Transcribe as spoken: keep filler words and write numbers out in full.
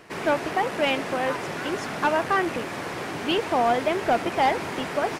Tropical rainforests in our country. We call them tropical because